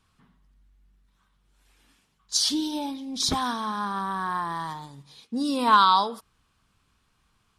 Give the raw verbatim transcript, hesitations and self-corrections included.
千山鸟